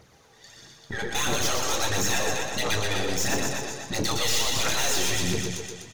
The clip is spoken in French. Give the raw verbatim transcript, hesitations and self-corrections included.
Le père de Jean-Claude Alazade n'est pas du même sexe, n'est originaire de la race juive.